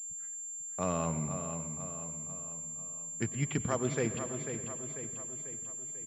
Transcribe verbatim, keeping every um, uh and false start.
Um, if you could probably say, probably say, probably say, probably say, probably say.